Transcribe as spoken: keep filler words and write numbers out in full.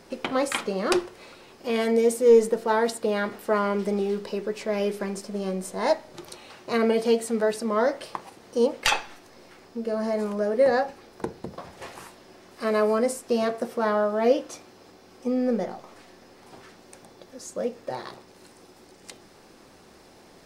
pick my stamp. And this is the flower stamp from the new Paper Tray Friends to the End set. And I'm going to take some Versamark ink and go ahead and load it up. And I want to stamp the flower right in the middle. Just like that.